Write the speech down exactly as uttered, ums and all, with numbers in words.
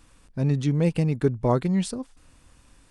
And did you make any good bargain yourself?